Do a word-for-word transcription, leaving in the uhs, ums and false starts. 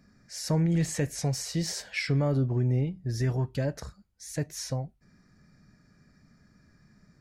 cent mille sept cent six chemin de Brunet, zéro quatre, sept cents